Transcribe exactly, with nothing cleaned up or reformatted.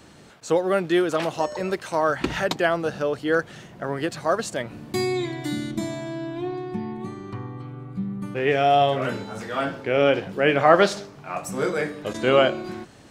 So what we're going to do is I'm going to hop in the car, head down the hill here, and we're going to get to harvesting. Hey, um, how's it going? Good. Ready to harvest? Absolutely. Let's do it.